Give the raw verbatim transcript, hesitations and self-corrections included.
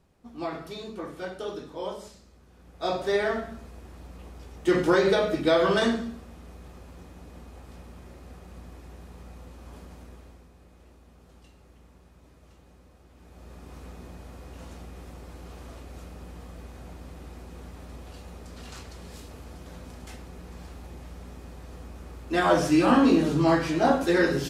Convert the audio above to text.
Martin Perfecto de Cos up there to break up the government? Now, as the army is marching up there, the